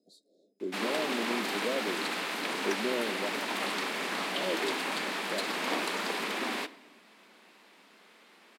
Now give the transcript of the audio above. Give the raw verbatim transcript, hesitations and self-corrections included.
ignoring the needs of others, ignoring what others expect.